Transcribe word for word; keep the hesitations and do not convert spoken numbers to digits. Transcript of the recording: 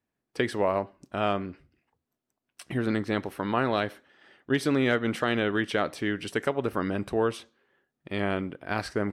It takes a while. Um, here's an example from my life. Recently, I've been trying to reach out to just a couple different mentors and ask them